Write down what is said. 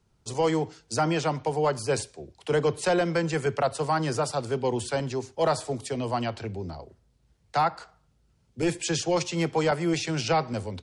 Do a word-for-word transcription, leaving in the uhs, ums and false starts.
Rozwoju zamierzam powołać zespół, którego celem będzie wypracowanie zasad wyboru sędziów oraz funkcjonowania Trybunału. Tak, by w przyszłości nie pojawiły się żadne wątpliwości.